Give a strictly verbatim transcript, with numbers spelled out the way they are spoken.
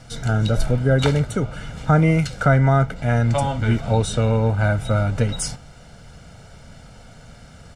and that's what we are getting too. Honey, kaymak, and we also have uh, dates.